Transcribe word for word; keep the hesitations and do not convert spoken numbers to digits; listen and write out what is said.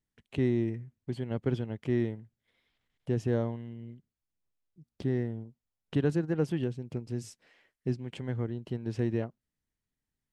que pues una persona que ya sea un que quiera hacer de las suyas, entonces es mucho mejor y entiendo esa idea.